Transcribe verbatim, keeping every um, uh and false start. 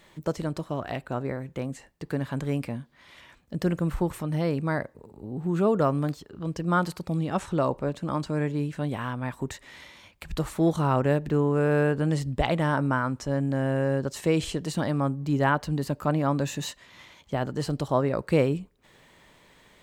dat hij dan toch wel eigenlijk wel weer denkt te kunnen gaan drinken. En toen ik hem vroeg van, hé, hey, maar hoezo dan? Want, want de maand is tot nog niet afgelopen. Toen antwoordde hij van, ja, maar goed, ik heb het toch volgehouden. Ik bedoel, uh, dan is het bijna een maand. En uh, dat feestje, het is nou eenmaal die datum, dus dan kan niet anders. Dus ja, dat is dan toch wel weer oké. Okay.